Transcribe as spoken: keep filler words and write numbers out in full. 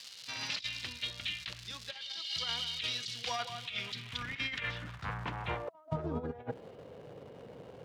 You got to practice what you preach.